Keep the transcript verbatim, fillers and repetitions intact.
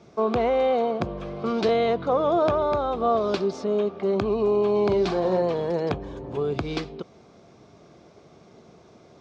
में देखो और से कहीं मैं वही तो